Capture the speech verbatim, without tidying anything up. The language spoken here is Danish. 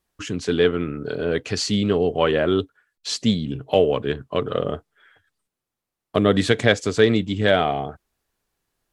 Ocean's Eleven, uh, Casino Royale-stil over det. Og, uh, og når de så kaster sig ind i de her